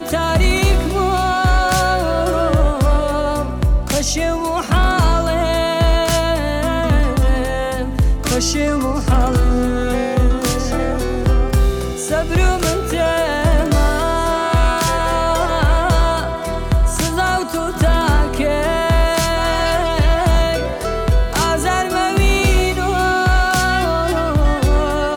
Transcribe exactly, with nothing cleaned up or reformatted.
تاریک بووم قەشێم و حاڵێم قەشێم و حاڵێم سەبر و من تێما سزا و تۆ تاکەی ئازار مەوینۆ